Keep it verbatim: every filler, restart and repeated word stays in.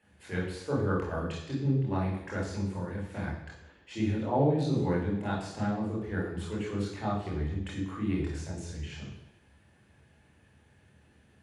Phipps, for her part, didn't like dressing for effect. She had always avoided that style of appearance which was calculated to create a sensation.